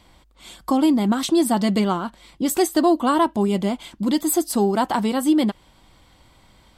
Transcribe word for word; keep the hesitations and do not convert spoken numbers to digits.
Koli, nemáš mě za debila? Jestli s tebou Klára pojede, budete se courat a vyrazíme na...